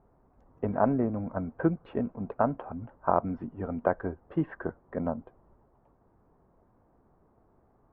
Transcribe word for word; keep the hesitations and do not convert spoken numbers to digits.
In Anlehnung an Pünktchen und Anton haben sie ihren Dackel Piefke genannt.